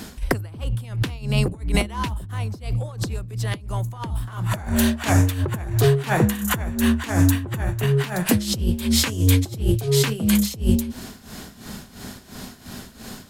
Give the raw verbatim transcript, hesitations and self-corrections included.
Cause the hate campaign ain't working at all. I ain't Jack or Jill, bitch, I ain't gon' fall. I'm her, her, her, her, her, her, her, her. She, she, she, she, she.